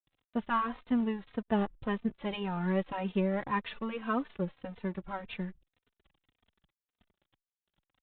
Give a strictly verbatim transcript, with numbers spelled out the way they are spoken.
The fast and loose of that pleasant city are, as I hear, actually houseless since her departure.